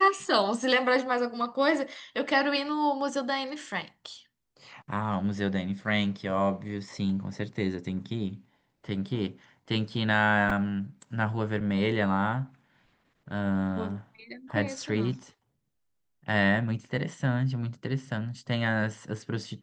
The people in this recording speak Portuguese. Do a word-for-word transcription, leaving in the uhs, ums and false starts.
ação. Se lembrar de mais alguma coisa, eu quero ir no Museu da Anne Frank. Ah, o Museu da Anne Frank, óbvio, sim, com certeza, tem que ir. Tem que ir. Tem que ir na, na Rua Vermelha lá, Rua ah, Vermelha, não Head conheço, não. Street. É, muito interessante, muito interessante. Tem as, as prostitutas.